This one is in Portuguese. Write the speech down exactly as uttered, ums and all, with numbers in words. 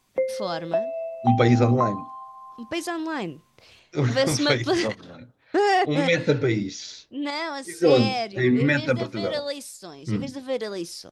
De forma... Um país online. Um país online. Um país uma... online. Um meta-país. Não, a sério. Em vez de haver eleições, hum. em vez de haver eleições,